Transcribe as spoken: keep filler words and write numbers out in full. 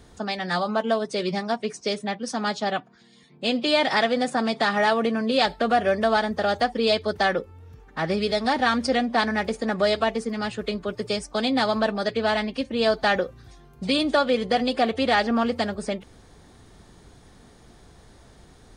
November లో వచ్చే విధంగా ఫిక్స్ చేసినట్లు సమాచారం. ఎన్టీఆర్ అరవింద సమేత హడావుడి నుండి అక్టోబర్ రెండో వారం తర్వాత ఫ్రీ అయిపోతాడు. అదేవిధంగా రామ్ చరణ్ తాను నటిస్తున్న బోయపాటి సినిమా షూటింగ్ పూర్తి చేసుకుని నవంబర్ మొదటి వారానికి ఫ్రీ అవుతాడు. దీంతో వీరిద్దరిని కలిపి రాజమౌళి తనకు సెంట్